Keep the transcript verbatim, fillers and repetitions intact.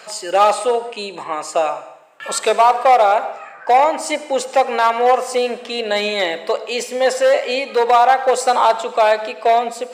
रासों की भाषा। उसके बाद कह रहा है कौन सी पुस्तक नामवर सिंह की नहीं है, तो इसमें से ही दोबारा क्वेश्चन आ चुका है कि कौन सी